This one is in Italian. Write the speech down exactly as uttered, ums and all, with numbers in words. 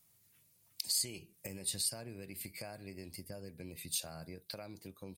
Sì, è necessario verificare l'identità del beneficiario tramite il configurare